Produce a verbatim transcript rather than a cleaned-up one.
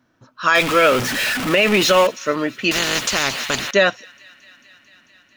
High growth may result from repeated attacks, but death